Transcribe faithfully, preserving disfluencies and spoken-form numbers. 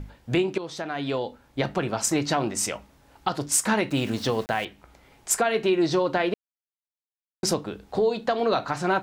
勉強した内容やっぱり忘れちゃうんですよ。あと疲れている状態疲れている状態で不足、こういったものが重なって